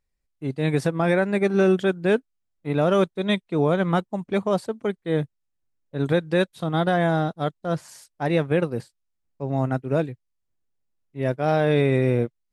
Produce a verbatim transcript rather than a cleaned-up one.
Y tiene que ser más grande que el del Red Dead. Y la otra cuestión es que, weón, es más complejo de hacer porque el Red Dead son área- hartas áreas verdes, como naturales. Y acá, eh,